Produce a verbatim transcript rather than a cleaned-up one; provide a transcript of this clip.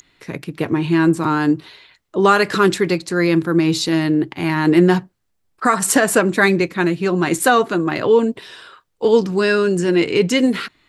I could get my hands on. A lot of contradictory information. And in the process, I'm trying to kind of heal myself and my own old wounds. And it, it didn't